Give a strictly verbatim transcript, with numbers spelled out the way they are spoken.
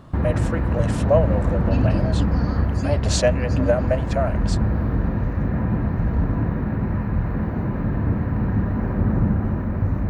I had frequently flown over the lowlands. I had descended into them many times.